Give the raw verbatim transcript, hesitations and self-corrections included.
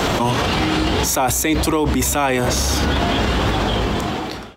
sa Centro Visayas.